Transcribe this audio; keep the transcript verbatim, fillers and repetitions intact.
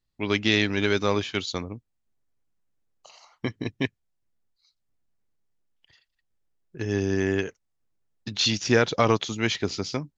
Bu da G yirmi ile vedalaşıyoruz sanırım. Ee, G T R R otuz beş kasası.